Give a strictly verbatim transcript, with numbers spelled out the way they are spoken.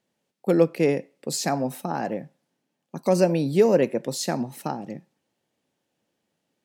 quello che possiamo fare, la cosa migliore che possiamo fare.